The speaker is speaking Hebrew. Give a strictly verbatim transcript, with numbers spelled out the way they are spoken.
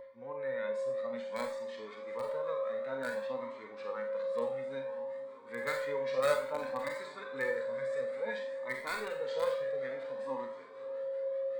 מון ה-עשרים וחמש שבע עשרה שדיברת עליו, הייתה לי הנחה גם שירושלים תחזור מזה, וגם שירושלים הייתה ל-חמש עשרה הפרש, הייתה לי הרגשה שתל אביב תחזור את זה.